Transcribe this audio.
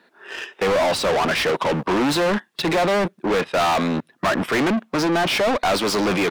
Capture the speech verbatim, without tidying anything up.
They were also on a show called Bruiser together with um, Martin Freeman was in that show, as was Olivia